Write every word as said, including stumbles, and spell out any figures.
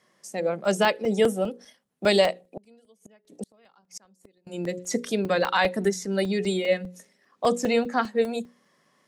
seviyorum. Özellikle yazın böyle gündüz o sıcak gitmiş oluyor, akşam serinliğinde çıkayım böyle arkadaşımla yürüyeyim, oturayım kahvemi